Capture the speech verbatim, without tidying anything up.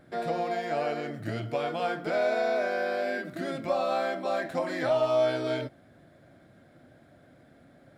Coney Island, goodbye my babe, goodbye my Coney Island.